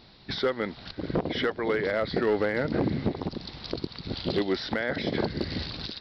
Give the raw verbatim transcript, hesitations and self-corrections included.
seven Chevrolet Astro van. It was smashed.